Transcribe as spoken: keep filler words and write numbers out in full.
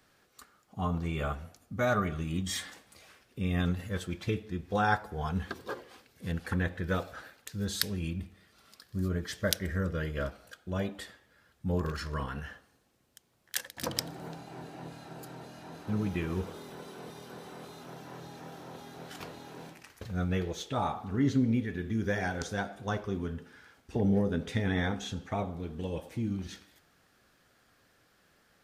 on the uh, battery leads. And as we take the black one and connect it up to this lead, we would expect to hear the uh, light motors run. And we do. And then they will stop. The reason we needed to do that is that likely would pull more than ten amps and probably blow a fuse